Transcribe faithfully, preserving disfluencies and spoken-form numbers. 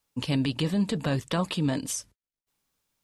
can be given to both documents.